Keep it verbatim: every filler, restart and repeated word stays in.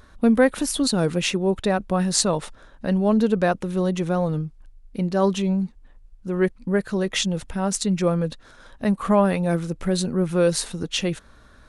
When breakfast was over, she walked out by herself and wandered about the village of Allenham, indulging the re- recollection of past enjoyment and crying over the present reverse for the chief.